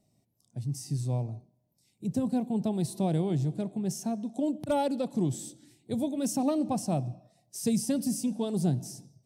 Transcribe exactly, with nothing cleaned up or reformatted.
A gente se isola. Então eu quero contar uma história hoje, eu quero começar do contrário da cruz. Eu vou começar lá no passado, seiscentos e cinco anos antes.